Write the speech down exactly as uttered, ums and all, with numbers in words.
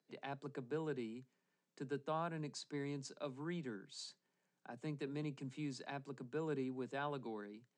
applicability to the thought and experience of readers. I think that many confuse applicability with allegory,